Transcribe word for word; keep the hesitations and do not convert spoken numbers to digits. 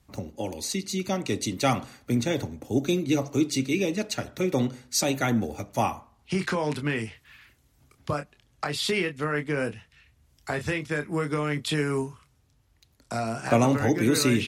同俄羅斯之間嘅戰爭，並且係同普京以及佢自己嘅一齊推動世界無核化。He called me, but I see it very good. I think that we're going to. 特朗普表示，